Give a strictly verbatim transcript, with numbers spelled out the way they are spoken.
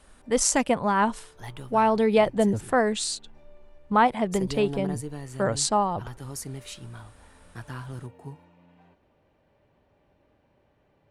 This second laugh, wilder yet than the first, might have been taken for a sob.